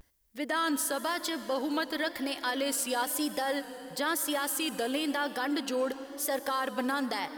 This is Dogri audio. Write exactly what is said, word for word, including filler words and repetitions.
विधान सभा च बहुमत रखने आह्‌ले सियासी दल जां सियासी दलें दा गंढ जोड़ सरकार बनांदा ऐ।